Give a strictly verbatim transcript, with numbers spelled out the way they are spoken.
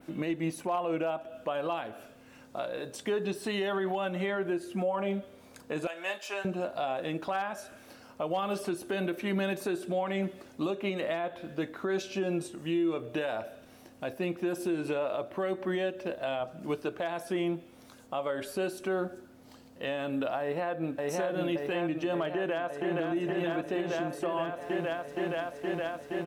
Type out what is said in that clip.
may be swallowed up by life. Uh, it's good to see everyone here this morning. As I mentioned uh, in class, I want us to spend a few minutes this morning looking at the Christian's view of death. I think this is uh, appropriate uh, with the passing of our sister. And I hadn't I said hadn't, anything to Jim. I, I did ask him to lead the invitation song.